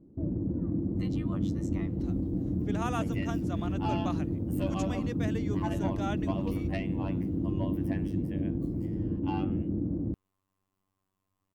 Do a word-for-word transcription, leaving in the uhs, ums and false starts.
Did you watch this game? फिलहाल आजम खान जमानत पर बाहर है. कुछ महीने पहले योगी सरकार ने उनकी